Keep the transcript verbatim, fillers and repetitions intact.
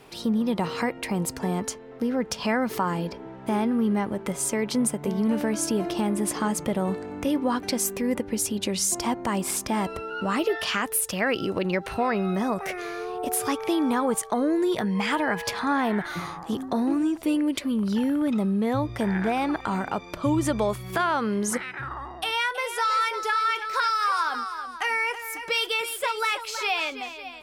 He needed a heart transplant. We were terrified. Then we met with the surgeons at the University of Kansas Hospital. They walked us through the procedure step by step. Why do cats stare at you when you're pouring milk? It's like they know it's only a matter of time. The only thing between you and the milk and them are opposable thumbs. Amazon dot com! Earth's biggest selection!